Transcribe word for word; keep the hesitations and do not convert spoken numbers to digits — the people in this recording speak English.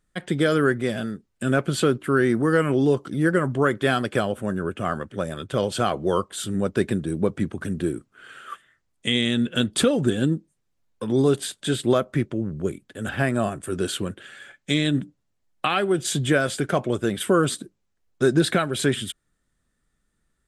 Back together again in episode three. We're going to look, you're going to break down the California retirement plan and tell us how it works and what they can do, what people can do. And until then, let's just let people wait and hang on for this one. And I would suggest a couple of things. First, that this conversation is